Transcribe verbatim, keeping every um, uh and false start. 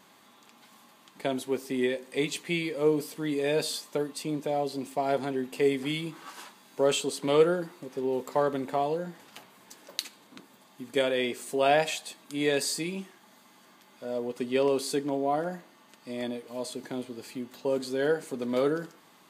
Comes with the H P O three S thirteen thousand five hundred K V brushless motor with a little carbon collar. You've got a flashed E S C uh, with a yellow signal wire, and it also comes with a few plugs there for the motor.